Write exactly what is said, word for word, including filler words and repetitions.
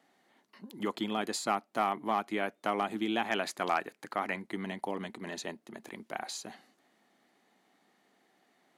Jokin laite saattaa vaatia, että ollaan hyvin lähellä sitä laitetta, kaksikymmentä kolmekymmentä senttimetrin päässä.